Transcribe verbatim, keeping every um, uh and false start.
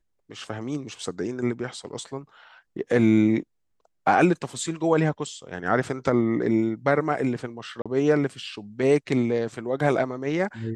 مش فاهمين، مش مصدقين اللي بيحصل اصلا. ال- اقل التفاصيل جوه ليها قصه. يعني عارف انت ال- البرمة اللي في المشربيه اللي في الشباك اللي في الواجهه الاماميه،